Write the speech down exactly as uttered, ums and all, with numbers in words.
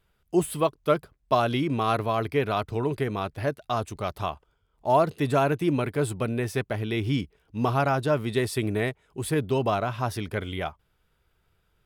اس وقت تک پالی مارواڑ کے راٹھوڑوں کے ماتحت آچکا تھا اور تجارتی مرکز بننے سے پہلے ہی مہاراجہ وجے سنگھ نے اسے دوبارہ حاصل کر لیا۔